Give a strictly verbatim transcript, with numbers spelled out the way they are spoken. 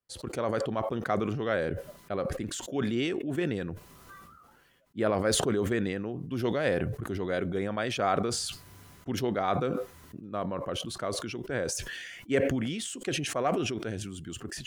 porque ela vai tomar pancada no jogo aéreo. Ela tem que escolher o veneno. E ela vai escolher o veneno do jogo aéreo, porque o jogo aéreo ganha mais jardas por jogada, na maior parte dos casos, que o jogo terrestre. E é por isso que a gente falava do jogo terrestre dos Bills, porque se